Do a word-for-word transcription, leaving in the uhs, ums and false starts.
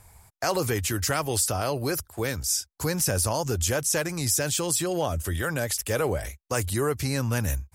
Elevate your travel style with Quince. Quince has all the jet-setting essentials you'll want for your next getaway, like European linen,